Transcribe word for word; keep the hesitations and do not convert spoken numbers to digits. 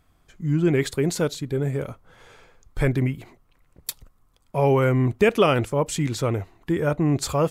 ydet en ekstra indsats i denne her pandemi. Og øhm, deadline for opsigelserne, det er den tredivte